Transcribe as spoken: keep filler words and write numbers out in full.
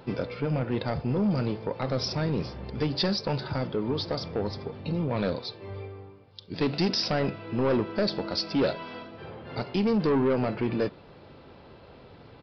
that Real Madrid have no money for other signings. They just don't have the roster spots for anyone else. They did sign Noel Lopez for Castilla, but even though Real Madrid let